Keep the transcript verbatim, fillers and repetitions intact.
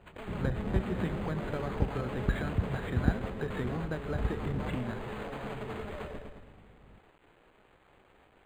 La especie se encuentra bajo protección nacional de segunda clase en China.